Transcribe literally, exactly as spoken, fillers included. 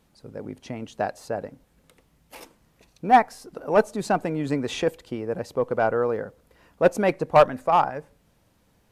so that we've changed that setting. Next, let's do something using the Shift key that I spoke about earlier. Let's make Department five